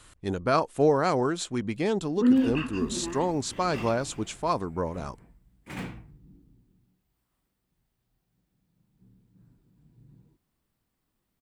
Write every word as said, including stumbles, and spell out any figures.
In about four hours, we began to look at them through a strong spyglass which Father brought out.